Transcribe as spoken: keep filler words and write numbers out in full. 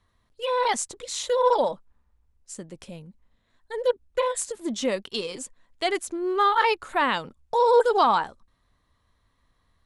"Yes, to be sure," said the king. "And the best of the joke is that it's my crown all the while."